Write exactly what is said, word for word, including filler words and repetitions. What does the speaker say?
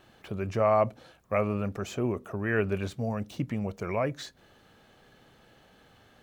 to the job rather than pursue a career that is more in keeping with their likes,